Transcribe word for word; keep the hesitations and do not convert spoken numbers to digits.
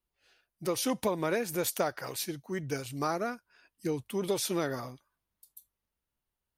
Del seu palmarès destaca el Circuit de Smara i el Tour del Senegal.